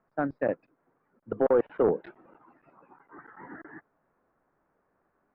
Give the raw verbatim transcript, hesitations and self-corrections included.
sunset, the boy thought.